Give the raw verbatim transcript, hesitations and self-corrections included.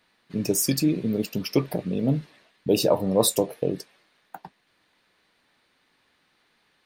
Intercity in Richtung Stuttgart nehmen, welche auch in Rostock hält.